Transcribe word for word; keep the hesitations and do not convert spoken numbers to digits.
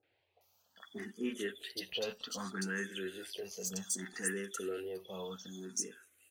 In Egypt, he tried to organize resistance against the Italian colonial powers in Libya.